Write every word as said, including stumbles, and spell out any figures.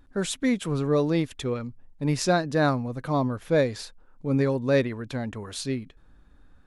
Her speech was a relief to him, and he sat down with a calmer face when the old lady returned to her seat.